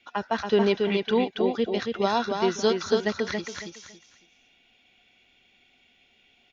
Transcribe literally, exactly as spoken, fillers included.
appartenait plutôt au répertoire des autres actrices.